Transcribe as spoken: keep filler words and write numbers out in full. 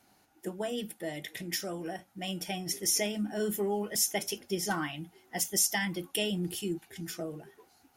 The Wavebird controller maintains the same overall aesthetic design as the standard GameCube controller.